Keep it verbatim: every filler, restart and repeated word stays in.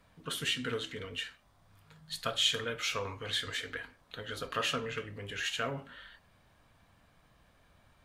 po prostu siebie rozwinąć, stać się lepszą wersją siebie. Także zapraszam, jeżeli będziesz chciał.